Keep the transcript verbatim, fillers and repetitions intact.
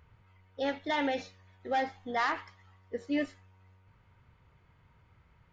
In Flemish, the word "nacht" is used.